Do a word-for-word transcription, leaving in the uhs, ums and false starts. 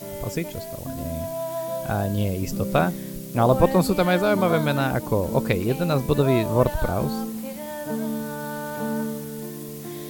Asi čo stále nie je, a nie je istota. Ale potom sú tam aj zaujímavé mená ako, ok, jedenásťbodový WordPress.